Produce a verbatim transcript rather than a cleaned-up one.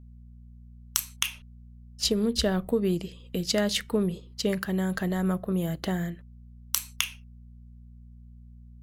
Kimu kyakubiri ekya kikumi kyenkanankana amakumi ataano.